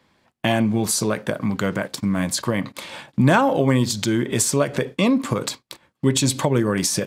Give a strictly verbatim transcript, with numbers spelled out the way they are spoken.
and we'll select that and we'll go back to the main screen. Now all we need to do is select the input, which is probably already set